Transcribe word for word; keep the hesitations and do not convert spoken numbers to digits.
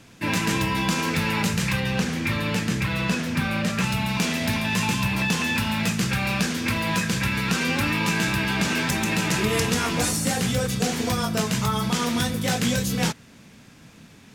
Меня батя б'ють ухватом, а маманька б'ють м'я.